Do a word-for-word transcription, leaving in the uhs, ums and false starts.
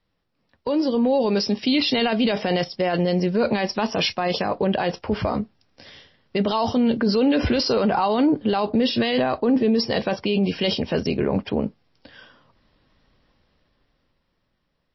Unsere Moore müssen viel schneller wiedervernässt werden, denn sie wirken als Wasserspeicher und als Puffer. Wir brauchen gesunde Flüsse und Auen, Laubmischwälder und wir müssen etwas gegen die Flächenversiegelung tun.